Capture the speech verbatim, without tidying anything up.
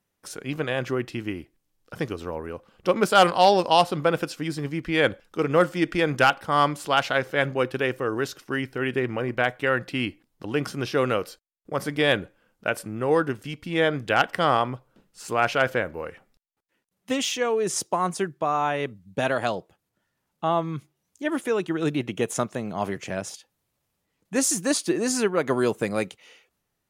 even Android T V. I think those are all real. Don't miss out on all of the awesome benefits for using a V P N. Go to nordvpn.com slash ifanboy today for a risk-free thirty-day money-back guarantee. The link's in the show notes. Once again, that's nordvpn.com slash ifanboy. This show is sponsored by BetterHelp. Um, you ever feel like you really need to get something off your chest? This is this this is a, like a real thing. Like,